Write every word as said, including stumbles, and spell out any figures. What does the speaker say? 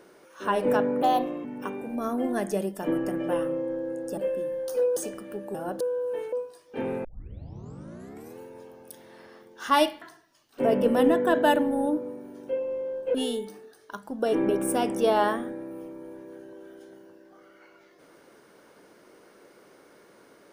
Hai Kapten, aku mau ngajari kamu terbang. Japi, si kupu-kupu jawab. Hai, bagaimana kabarmu? Wih, aku baik-baik saja.